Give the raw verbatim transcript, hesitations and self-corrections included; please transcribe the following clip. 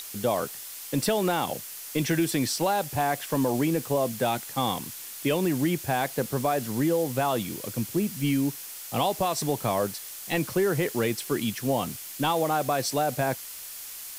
dark. Until now, introducing slab packs from arena club dot com, the only repack that provides real value, a complete view on all possible cards, and clear hit rates for each one. Now when I buy slab pack,